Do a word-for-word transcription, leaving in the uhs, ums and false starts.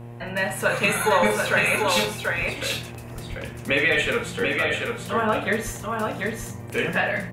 And this one tastes a little strange. A little strange. Maybe I should have stirred. Maybe I should have stirred. Oh, I like yours. Oh, I like yours. Better.